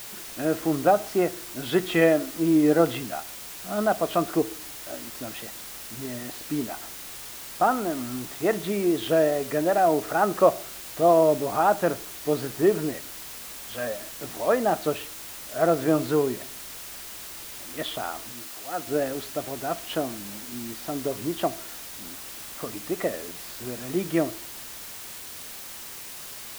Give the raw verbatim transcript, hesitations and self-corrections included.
Fundację Życie i Rodzina. No, na początku nic nam się nie spina. Pan twierdzi, że generał Franco to bohater pozytywny, że wojna coś rozwiązuje. Miesza władzę ustawodawczą i sądowniczą, politykę z religią.